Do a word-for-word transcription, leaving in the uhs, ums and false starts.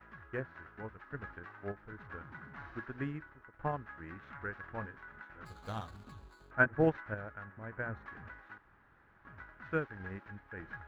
Yes, it was a primitive four-poster, with the leaves of the palm tree spread upon it instead of down, and horsehair and my basket, serving me in place